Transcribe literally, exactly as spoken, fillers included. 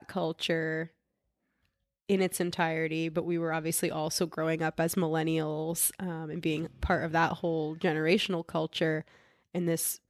culture in its entirety, but we were obviously also growing up as millennials um, and being part of that whole generational culture. And this